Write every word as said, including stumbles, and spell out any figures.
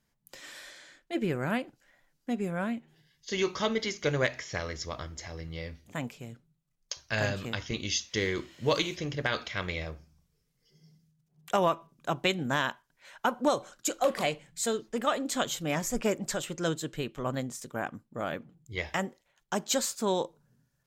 Maybe you're right. Maybe you're right. So your comedy's going to excel is what I'm telling you. Thank you. Um, Thank you. I think you should do... What are you thinking about Cameo? Oh, I, I've been that. I, well, okay, so they got in touch with me, as they get in touch with loads of people on Instagram, right? Yeah. And I just thought,